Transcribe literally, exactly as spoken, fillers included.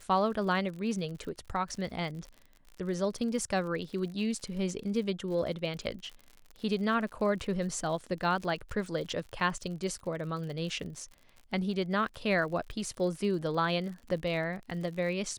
followed a line of reasoning to its proximate end. The resulting discovery he would use to his individual advantage. He did not accord to himself the godlike privilege of casting discord among the nations, and he did not care what peaceful zoo the lion, the bear, and the various